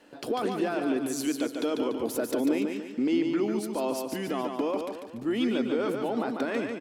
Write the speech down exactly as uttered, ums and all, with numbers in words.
Trois-Rivières le dix-huit octobre pour sa tournée. Mes blues passent plus dans la porte. Breen Leboeuf, bon matin.